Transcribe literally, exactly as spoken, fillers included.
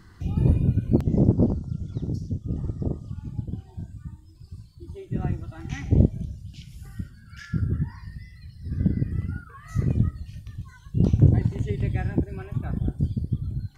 Ay, di siya itagarang